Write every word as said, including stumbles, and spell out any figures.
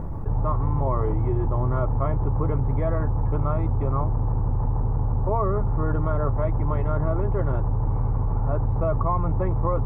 something, or you don't have time to put them together tonight, you know, or for the matter of fact, you might not have internet. That's a common thing for us